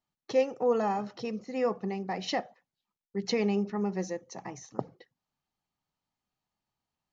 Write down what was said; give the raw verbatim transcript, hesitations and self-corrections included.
King Olav came to the opening by ship, returning from a visit to Iceland.